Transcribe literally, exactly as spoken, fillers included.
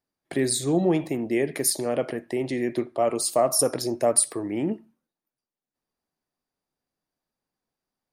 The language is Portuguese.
Presumo entender que a senhora pretende deturpar os fatos apresentados por mim?